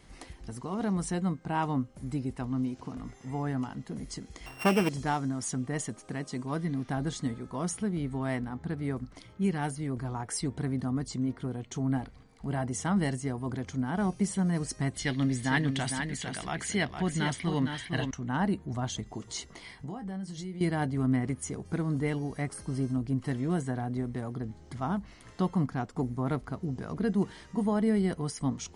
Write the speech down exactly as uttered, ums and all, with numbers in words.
Razgovaramo s jednom pravom digitalnom ikonom, Vojom Antunićem. Sada već davne osamdeset treće godine u tadašnjoj Jugoslaviji Voja je napravio i razvio Galaksiju, prvi domaći mikroračunar. U radi sam verzija ovog računara opisana je u specijalnom izdanju časopisa Galaksija pod naslovom Računari u vašoj kući. Voja danas živi i radi u Americi. U prvom delu ekskluzivnog intervjua za Radio Beograd dva, tokom kratkog boravka u Beogradu, govorio je o svom školovanju,